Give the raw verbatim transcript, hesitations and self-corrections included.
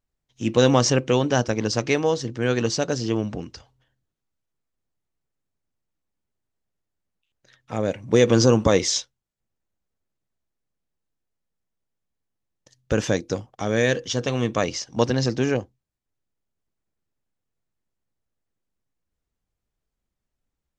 Y podemos hacer preguntas hasta que lo saquemos. El primero que lo saca se lleva un punto. A ver, voy a pensar un país. Perfecto. A ver, ya tengo mi país. ¿Vos tenés el tuyo?